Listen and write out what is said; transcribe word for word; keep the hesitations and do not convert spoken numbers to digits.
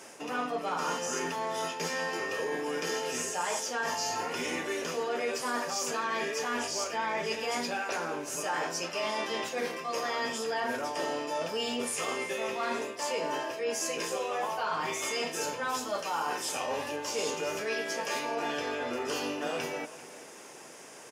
rumble box, side touch, quarter touch, side touch, start again, side together, triple and left, weave for one, two, three, six, four, five, six, rumble box, two, three, touch, four.